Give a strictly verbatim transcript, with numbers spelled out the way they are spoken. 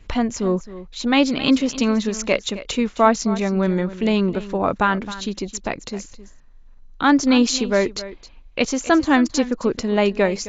pencil, she made an interesting little sketch of two frightened young women fleeing before a band of sheeted spectres. Underneath she wrote, "It is sometimes difficult to lay ghosts,